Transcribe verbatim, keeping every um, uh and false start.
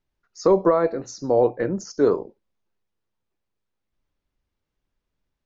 So bright and small and still.